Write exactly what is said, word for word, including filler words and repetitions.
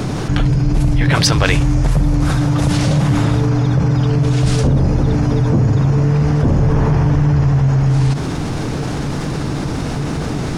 Here comes somebody.